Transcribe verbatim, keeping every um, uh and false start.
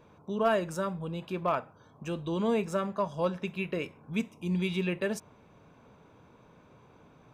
पूरा एग्ज़ाम होने के बाद जो दोनों एग्ज़ाम का हॉल टिकट है विथ इन्विजिलेटर्स